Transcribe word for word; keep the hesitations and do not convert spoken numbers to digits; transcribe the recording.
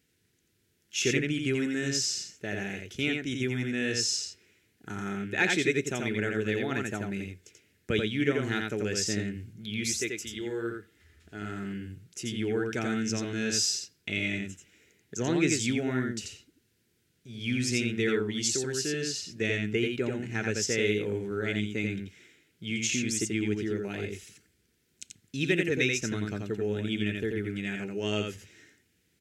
shouldn't be doing this, that I can't be doing this. Um, actually, they could tell me whatever they want to tell me, but you don't have to listen. You stick to your um, to your guns on this, and as long as you aren't using their resources, then they don't have a say over anything you choose to do with your life. Even if it makes them uncomfortable, and even if they're doing it out of love,